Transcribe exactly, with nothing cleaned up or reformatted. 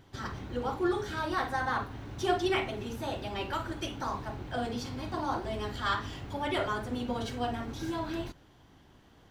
ค่ะหรือว่าคุณลูกค้าอยากจะแบบเที่ยวที่ไหนเป็นพิเศษยังไงก็คือติดต่อกับเออดิฉันได้ตลอดเลยนะคะเพราะว่าเดี๋ยวเราจะมีโบรชัวร์นำเที่ยวให้